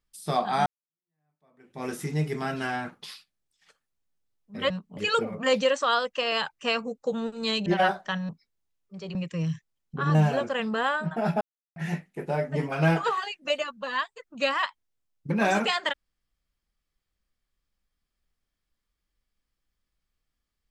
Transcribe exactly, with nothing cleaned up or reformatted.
Soal Heeh. public policy-nya gimana kayak Berarti lu gitu. belajar soal kayak kayak hukumnya Ya, diterapkan menjadi gitu ya? Ah, gila benar. keren banget. Kita gimana? Itu hal yang beda banget, gak? Maksudnya Benar. antara